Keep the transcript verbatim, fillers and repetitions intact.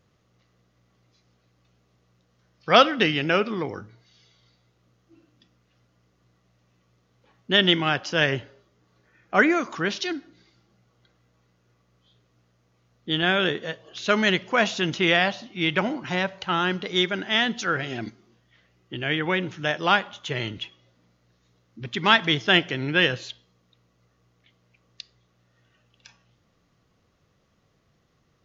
Brother, do you know the Lord? Then he might say, are you a Christian? You know, so many questions he asks, you don't have time to even answer him. You know, you're waiting for that light to change. But you might be thinking this.